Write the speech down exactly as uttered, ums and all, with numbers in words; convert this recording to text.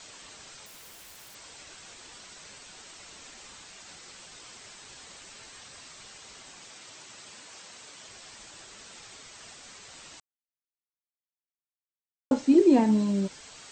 الفيل يعني